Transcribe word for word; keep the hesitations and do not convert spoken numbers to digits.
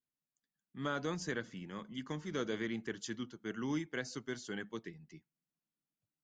Ma don Serafino gli confidò d'aver interceduto per lui presso persone potenti.